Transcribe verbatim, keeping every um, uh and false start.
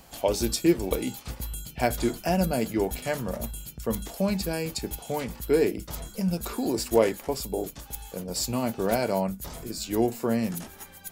positively have to animate your camera from point A to point B in the coolest way possible, then the Sniper add-on is your friend.